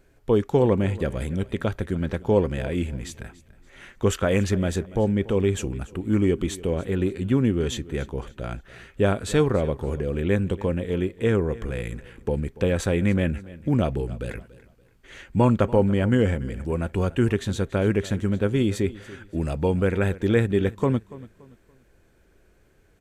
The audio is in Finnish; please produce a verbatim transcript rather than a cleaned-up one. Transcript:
Poi kolme ja vahingoitti kaksikymmentäkolmea ihmistä. Koska ensimmäiset pommit oli suunnattu yliopistoa eli universityä kohtaan, ja seuraava kohde oli lentokone eli aeroplane, pommittaja sai nimen Unabomber. Monta pommia myöhemmin, vuonna tuhatyhdeksänsataayhdeksänkymmentäviisi, Unabomber lähetti lehdille kolme...